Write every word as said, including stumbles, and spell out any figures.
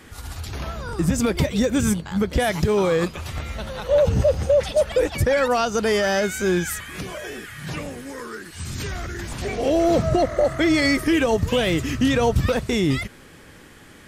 Is this Macaque? Yeah, this is Macaque doing. Terrorizing their asses. Don't worry. Oh, he, he don't play. He don't play.